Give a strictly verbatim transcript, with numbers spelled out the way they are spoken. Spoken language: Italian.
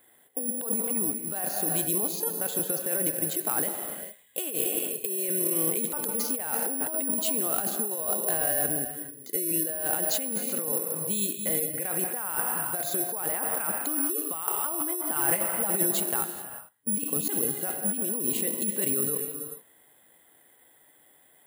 un po' di più verso Didymos, verso il suo asteroide principale, e, e il fatto che sia un po' più vicino al suo eh, il, al centro di eh, gravità verso il quale è attratto gli fa aumentare la velocità, di conseguenza diminuisce il periodo